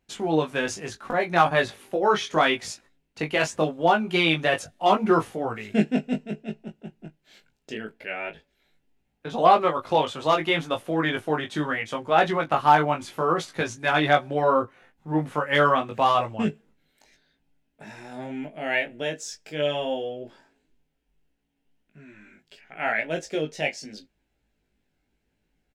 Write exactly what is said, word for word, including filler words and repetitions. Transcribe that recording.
rule of this is Craig now has four strikes to guess the one game that's under forty. Dear God. There's a lot of them that were close. There's a lot of games in the forty to forty-two range. So I'm glad you went the high ones first, because now you have more room for error on the bottom one. um. All right, let's go. Hmm. All right, let's go Texans.